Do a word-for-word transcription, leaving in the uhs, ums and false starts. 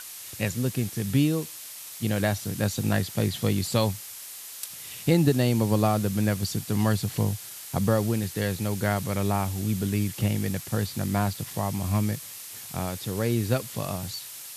that's looking to build, you know, that's a, that's a nice place for you. So in the name of Allah, the Beneficent, the Merciful, I bear witness there is no God but Allah, who we believe came in the person of Master Prophet Muhammad uh, to raise up for us